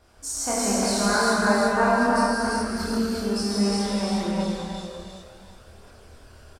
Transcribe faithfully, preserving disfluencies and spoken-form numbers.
Settings surrounded by the background, continue to use strange language.